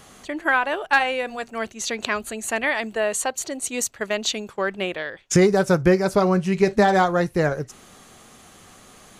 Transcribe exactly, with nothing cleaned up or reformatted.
Toronto. I am with Northeastern Counseling Center. I'm the Substance Use Prevention Coordinator. See, that's a big, that's why I wanted you to get that out right there. It's